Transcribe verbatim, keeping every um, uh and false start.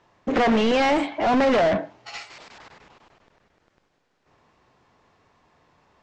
Para mim é, é o melhor.